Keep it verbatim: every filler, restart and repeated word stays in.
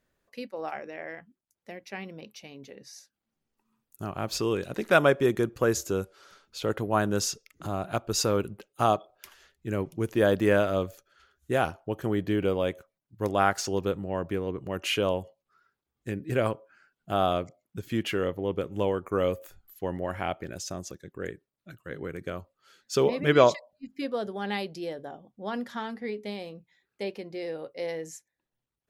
people are there. They're trying to make changes. Oh, absolutely. I think that might be a good place to start to wind this uh, episode up, you know, with the idea of, yeah, what can we do to like relax a little bit more, be a little bit more chill in, you know, uh, the future of a little bit lower growth for more happiness. Sounds like a great, a great way to go. So maybe, maybe I'll give people the one idea though. One concrete thing they can do is